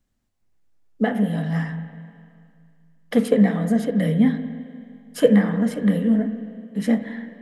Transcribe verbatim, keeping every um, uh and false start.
Bạn phải hiểu là cái chuyện nào ra chuyện đấy nhá, chuyện nào ra chuyện đấy luôn đấy, được chưa?